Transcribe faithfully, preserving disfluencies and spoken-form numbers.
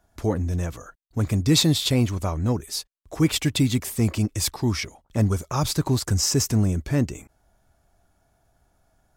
important than ever. When conditions change without notice, quick strategic thinking is crucial. And with obstacles consistently impending,